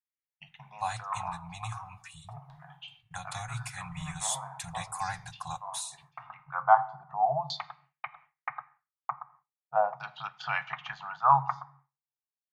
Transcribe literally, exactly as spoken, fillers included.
Like in the Mini Humpy, Dotori can be used to decorate the clubs. Go back to the drawers, uh, the, sorry, fixtures and results.